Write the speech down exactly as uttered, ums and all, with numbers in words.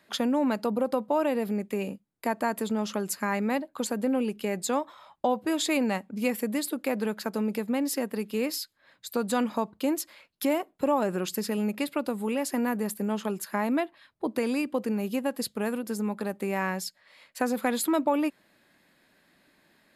Ξενούμε τον πρωτοπόρο ερευνητή κατά της νόσου Αλτσχάιμερ, Κωνσταντίνο Λικέτζο, ο οποίος είναι διευθυντής του Κέντρου Εξατομικευμένης Ιατρικής στο John Hopkins και πρόεδρος της Ελληνικής Πρωτοβουλίας ενάντια στη νόσο Αλτσχάιμερ, που τελεί υπό την αιγίδα της Προέδρου της Δημοκρατίας. Σας ευχαριστούμε πολύ.